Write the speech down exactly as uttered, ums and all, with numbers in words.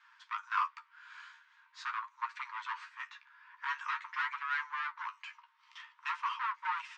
to button up. So my finger is off of it, and I can drag it around where I want. Now if I hold my